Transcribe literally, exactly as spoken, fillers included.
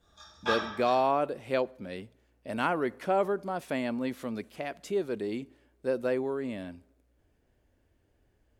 but God helped me, and I recovered my family from the captivity that they were in.